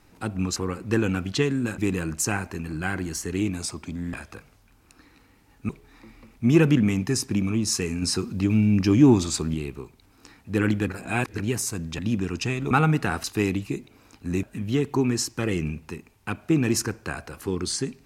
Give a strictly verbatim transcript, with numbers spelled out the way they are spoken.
L'atmosfera della navicella vele alzate nell'aria serena sottigliata mirabilmente esprimono il senso di un gioioso sollievo, della libertà di riassaggiare libero cielo, ma la metà sferiche le vi è come sparente, appena riscattata, forse,